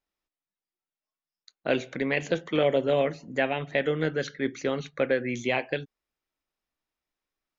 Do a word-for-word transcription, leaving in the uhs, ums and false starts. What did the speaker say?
Els primers exploradors ja van fer unes descripcions paradisíaques del lloc.